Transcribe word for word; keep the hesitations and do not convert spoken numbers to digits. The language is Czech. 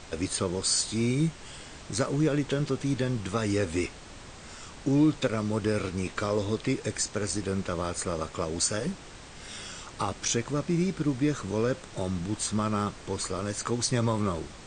levicovostí zaujaly tento týden dva jevy. Ultramoderní kalhoty ex-prezidenta Václava Klause a překvapivý průběh voleb ombudsmana Poslaneckou sněmovnou.